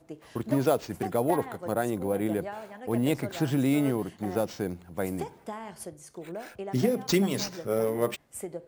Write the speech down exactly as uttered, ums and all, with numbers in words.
Рутинизации переговоров, как мы ранее говорили, о некой, к сожалению, рутинизации войны. Я оптимист. Вообще.